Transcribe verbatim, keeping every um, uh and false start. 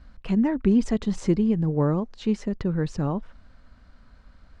"Can there be such a city in the world?" she said to herself.